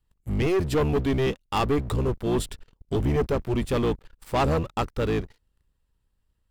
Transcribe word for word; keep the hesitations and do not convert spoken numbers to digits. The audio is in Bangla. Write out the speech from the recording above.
মেয়ের জন্মদিনে আবেগঘন পোস্ট অভিনেতা পরিচালক ফারহান আখতারের।